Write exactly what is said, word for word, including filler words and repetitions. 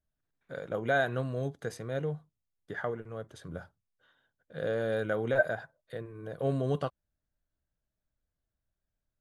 آه، لو لقى ان امه مبتسمه له بيحاول ان هو يبتسم لها. آه، لو لقى ان امه